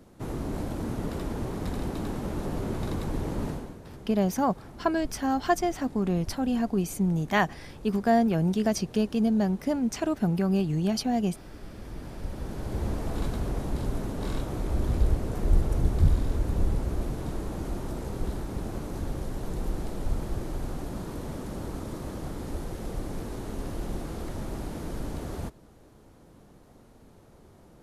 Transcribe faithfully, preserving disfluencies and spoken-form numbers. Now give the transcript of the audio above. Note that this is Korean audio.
길에서 화물차 화재 사고를 처리하고 있습니다. 이 구간 연기가 짙게 끼는 만큼 차로 변경에 유의하셔야겠습니다.